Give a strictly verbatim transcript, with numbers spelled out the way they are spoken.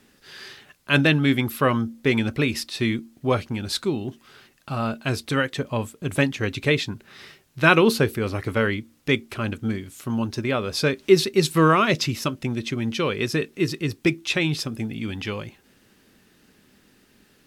And then moving from being in the police to working in a school uh, as director of adventure education, that also feels like a very big kind of move from one to the other. So is is variety something that you enjoy? Is it is is big change something that you enjoy?